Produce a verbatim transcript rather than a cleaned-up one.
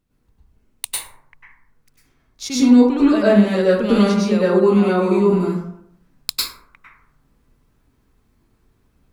Tsinokplu ene le kplɔ dzi le wo nɔewo yome.